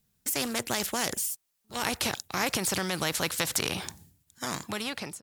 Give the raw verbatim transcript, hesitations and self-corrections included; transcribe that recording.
Say midlife was? Well, I, ca- I consider midlife like fifty. Oh. What do you consider?